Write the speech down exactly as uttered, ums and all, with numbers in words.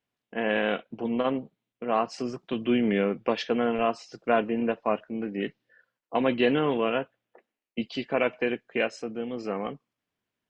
Ee, bundan rahatsızlık da duymuyor. Başkalarına rahatsızlık verdiğinin de farkında değil. Ama genel olarak iki karakteri kıyasladığımız zaman